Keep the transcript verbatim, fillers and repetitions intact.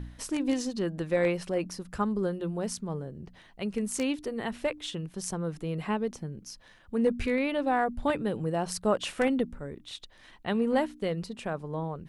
He visited the various lakes of Cumberland and Westmoreland and conceived an affection for some of the inhabitants when the period of our appointment with our Scotch friend approached, and we left them to travel on.